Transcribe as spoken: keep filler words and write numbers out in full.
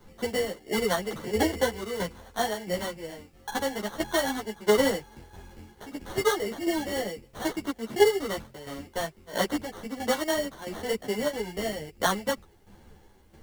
근데 오늘 완전 공공적으로 아 난 내가 그냥 하던 대로 할 거야 하고 그거를 찍어내시는데 사실 좀 소름 돋았어요. 그러니까 어쨌든 지금도 하나의 가이스의 개념인데 남자